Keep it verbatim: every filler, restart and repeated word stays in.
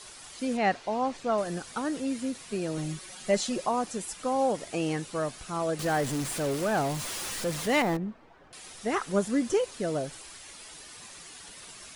She had also an uneasy feeling that she ought to scold Anne for apologizing so well, but then that was ridiculous.